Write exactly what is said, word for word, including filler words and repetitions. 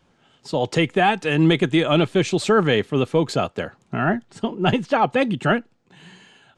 So I'll take that and make it the unofficial survey for the folks out there. All right. So nice job. Thank you, Trent.